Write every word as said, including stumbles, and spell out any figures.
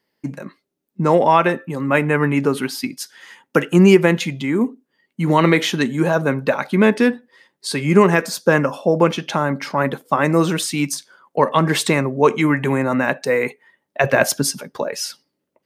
need them. No audit, you might never need those receipts. But in the event you do, you want to make sure that you have them documented so you don't have to spend a whole bunch of time trying to find those receipts or understand what you were doing on that day at that specific place.